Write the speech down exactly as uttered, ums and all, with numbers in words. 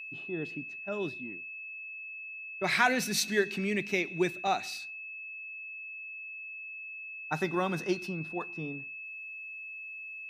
He hears, he tells you. So how does the Spirit communicate with us? I think Romans eighteen fourteen